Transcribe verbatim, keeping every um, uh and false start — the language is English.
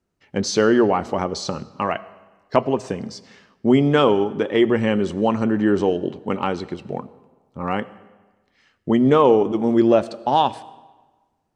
And Sarah, your wife, will have a son. All right, a couple of things. We know that Abraham is one hundred years old when Isaac is born. All right? We know that when we left off